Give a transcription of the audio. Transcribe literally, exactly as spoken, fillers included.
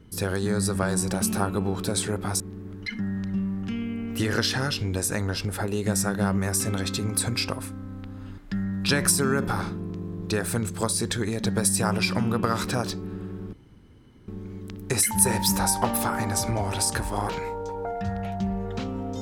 Mysteriöserweise das Tagebuch des Rippers. Die Recherchen des englischen Verlegers ergaben erst den richtigen Zündstoff. Jack the Ripper, der fünf Prostituierte bestialisch umgebracht hat, ist selbst das Opfer eines Mordes geworden.